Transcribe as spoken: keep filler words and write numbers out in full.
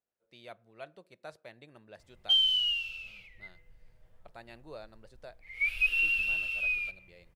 tiap bulan tuh kita spending enam belas juta. Nah, pertanyaan gue, enam belas juta itu gimana cara kita ngebiayain?